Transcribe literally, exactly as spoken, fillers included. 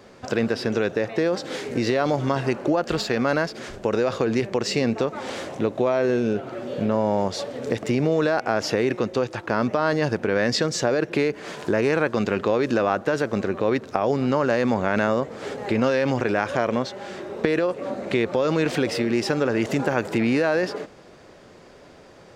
treinta centros de testeos y llevamos más de cuatro semanas por debajo del diez por ciento, lo cual nos estimula a seguir con todas estas campañas de prevención, saber que la guerra contra el COVID, la batalla contra el COVID aún no la hemos ganado, que no debemos relajarnos, pero que podemos ir flexibilizando las distintas actividades.